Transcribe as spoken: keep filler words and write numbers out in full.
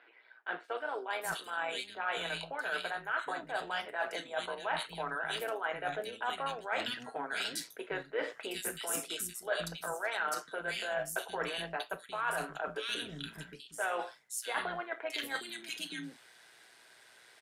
I'm still going to line up my die in a corner, but I'm not going to line it up in the upper left corner. I'm going to line it up in the upper right corner because this piece is going to be flipped around so that the accordion is at the bottom of the piece. So definitely when you're picking your